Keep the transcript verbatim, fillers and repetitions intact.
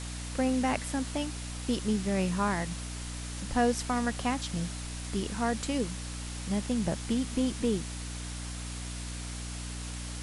Bring back something? Beat me very hard. Suppose farmer catch me? Beat hard too. Nothing but beat, beat, beat.